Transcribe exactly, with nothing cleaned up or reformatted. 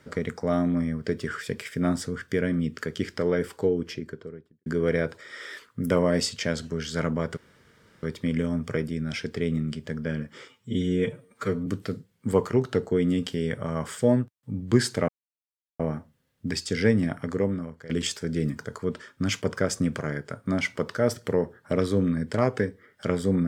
рекламы, вот этих всяких финансовых пирамид, каких-то лайф-коучей, которые тебе говорят, давай сейчас будешь зарабатывать миллион, пройди наши тренинги и так далее. И как будто вокруг такой некий фон быстрого достижения огромного количества денег. Так вот, наш подкаст не про это. Наш подкаст про разумные траты, разумное